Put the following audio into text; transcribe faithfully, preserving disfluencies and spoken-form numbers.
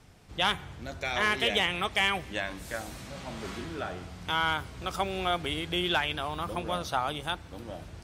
Dạ. Nó cao. À cái vàng. vàng nó cao. Vàng cao, nó không bị dính lầy. À nó không bị đi lầy đâu, nó Đúng không rồi. có sợ gì hết. Đúng rồi.